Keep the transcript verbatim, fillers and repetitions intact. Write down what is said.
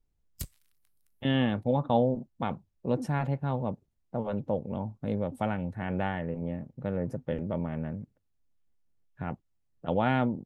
อ่าเพราะว่าเขาปรับรสชาติให้เข้ากับตะวันตกเนาะให้แบบฝรั่งทานได้อะไรเงี้ยก็เลยจะเป็นประมาณนั้นครับแต่ว่า